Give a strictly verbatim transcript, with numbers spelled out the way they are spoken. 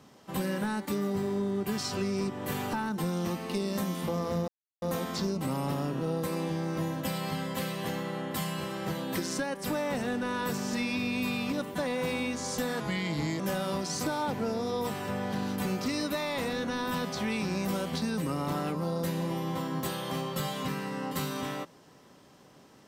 When I go to sleep, I'm looking for tomorrow, 'cause that's when I see your face and be no sorrow. Until then I dream of tomorrow.